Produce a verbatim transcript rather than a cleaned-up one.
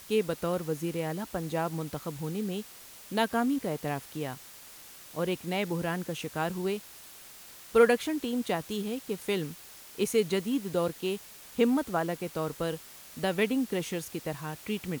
کہ بطور وزیر اعلیٰ پنجاب منتخب ہونے میں ناکامی کا اعتراف کیا اور ایک نئے بحران کا شکار ہوئے پروڈکشن ٹیم چاہتی ہے کہ فلم اسے جدید دور کے ہمت والا کے طور پر دی ویڈنگ کریشرز کی طرح ٹریٹمنٹ